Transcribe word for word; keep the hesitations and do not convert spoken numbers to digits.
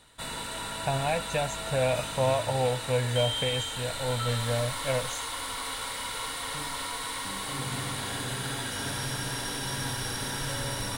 Can I just uh, fall off the face of the earth?